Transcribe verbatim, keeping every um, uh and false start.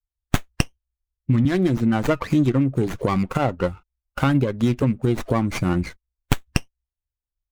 Munyanyazi naaza kuhingira omu kwezi kwa mukaaga kandi ageete omu kwezi kwa mushanju.